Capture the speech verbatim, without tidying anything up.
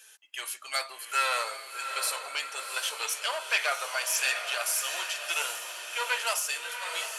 E que eu fico na dúvida do pessoal comentando Last of Us. É uma pegada mais séria de ação ou de drama? Porque eu vejo as cenas, pra mim,